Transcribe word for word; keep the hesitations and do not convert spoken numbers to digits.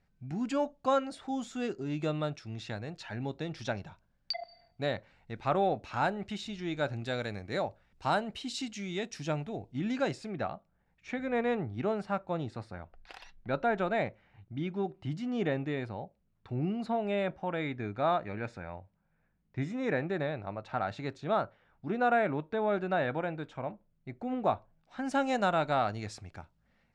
무조건 소수의 의견만 중시하는 잘못된 주장이다. 네, 바로 반피씨주의가 등장을 했는데요. 반피씨주의의 주장도 일리가 있습니다. 최근에는 이런 사건이 있었어요. 몇 달 전에 미국 디즈니랜드에서 동성애 퍼레이드가 열렸어요. 디즈니랜드는 아마 잘 아시겠지만 우리나라의 롯데월드나 에버랜드처럼 이 꿈과 환상의 나라가 아니겠습니까?